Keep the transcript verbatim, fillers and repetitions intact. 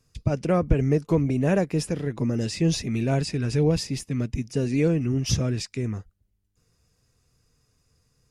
Spatrò permet combinar aquestes recomanacions similars i la seva sistematització en un sol esquema.